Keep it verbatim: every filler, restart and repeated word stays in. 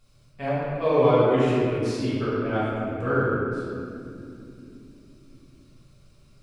And oh, I wish you could see her after the birds.